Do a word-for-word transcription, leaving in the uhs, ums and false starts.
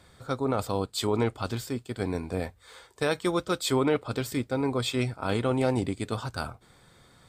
하고 나서 지원을 받을 수 있게 됐는데 대학교부터 지원을 받을 수 있다는 것이 아이러니한 일이기도 하다.